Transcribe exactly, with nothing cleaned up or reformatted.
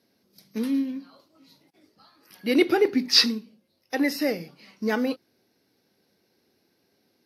Mm. The nipa ni pitching and they say, Nyame